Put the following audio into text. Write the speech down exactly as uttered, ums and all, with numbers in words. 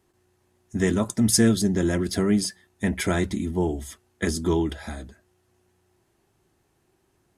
They locked themselves in their laboratories and tried to evolve, as Gould had.